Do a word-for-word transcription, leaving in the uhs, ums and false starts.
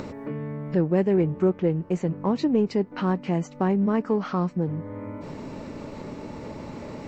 The Weather in Brooklyn is an automated podcast by Michael Hoffman.